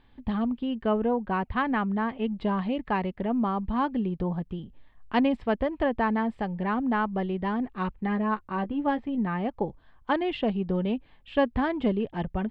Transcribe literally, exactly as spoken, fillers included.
धाम કી ગૌરવ ગાથા નામના એક જાહેર કાર્યક્રમમાં ભાગ લીધો હતી અને સ્વતંત્રતાના સંગ્રામના બલિદાન આપનારા આદિવાસી નાયકો અને શહીદોને શ્રદ્ધાંજલિ અર્પણ